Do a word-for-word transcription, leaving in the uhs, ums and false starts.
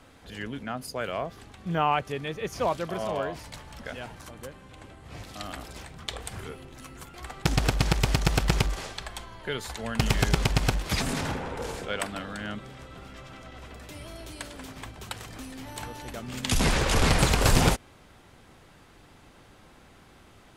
Did your loot not slide off? No, it didn't. It's, it's still up there, but it's oh. no worries. Okay. Yeah, all good. Uh, good. Could have sworn you died on that ramp. Looks like I'm